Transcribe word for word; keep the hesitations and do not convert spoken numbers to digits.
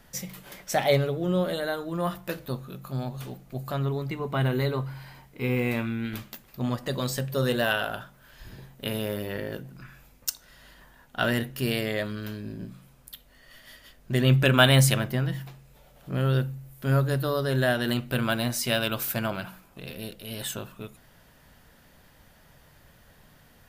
Sí. O sea, en algunos, en algunos aspectos, como buscando algún tipo de paralelo, eh, como este concepto de la... Eh, a ver, que... de la impermanencia, ¿me entiendes? Primero, primero que todo de la, de la impermanencia de los fenómenos. Eh, eso.